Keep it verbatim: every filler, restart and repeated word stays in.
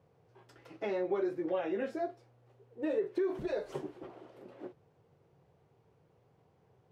And what is the y-intercept? Negative two fifths